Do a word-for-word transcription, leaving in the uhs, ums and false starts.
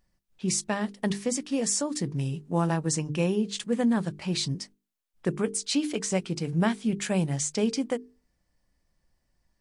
He spat and physically assaulted me while I was engaged with another patient. The Brits' chief executive Matthew Traynor stated that